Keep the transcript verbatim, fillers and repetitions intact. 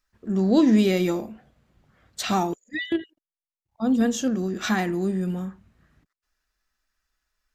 鲈鱼也有，炒完全吃鲈鱼，海鲈鱼吗？